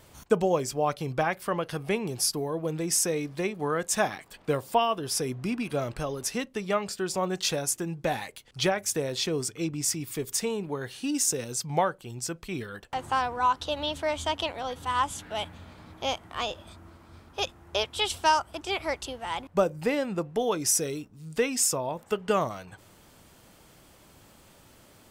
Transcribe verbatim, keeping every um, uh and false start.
The boys walking back from a convenience store when they say they were attacked. Their fathers say B B gun pellets hit the youngsters on the chest and back. Jack's dad shows A B C fifteen where he says markings appeared. I thought a rock hit me for a second really fast, but it, I, it, it just felt, it didn't hurt too bad. But then the boys say they saw the gun.